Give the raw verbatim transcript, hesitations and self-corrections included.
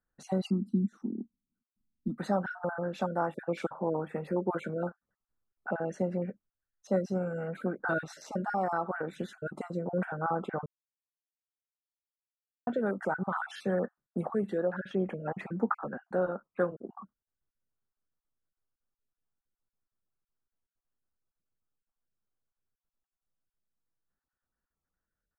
先修基础。你不像他们上大学的时候选修过什么呃线性线性数呃线代啊，或者是什么电信工程啊这种。它这个转码是你会觉得它是一种完全不可能的任务吗？